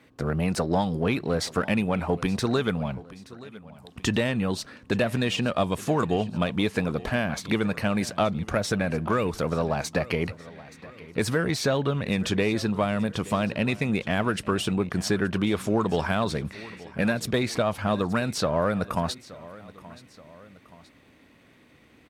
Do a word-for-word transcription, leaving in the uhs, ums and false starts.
There remains a long wait list for anyone hoping to live in one. To Daniels, the definition of affordable might be a thing of the past, given the county's unprecedented growth over the last decade. It's very seldom in today's environment to find anything the average person would consider to be affordable housing, and that's based off how the rents are and the cost